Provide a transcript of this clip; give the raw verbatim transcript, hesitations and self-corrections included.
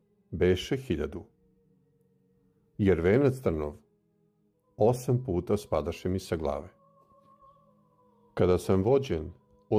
beše hiljadu. Jer venac trnov osam puta spadaše mi sa glave. Kada sam vođen